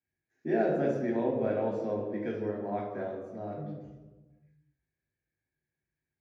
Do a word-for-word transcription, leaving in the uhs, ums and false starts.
Yeah, it's nice to be home, but also because we're in lockdown, it's not